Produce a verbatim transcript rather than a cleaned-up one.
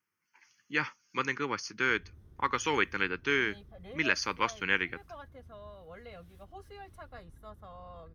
jah, ma teen kõvasti tööd, aga soovitan leida töö, millest saad vastu energiat.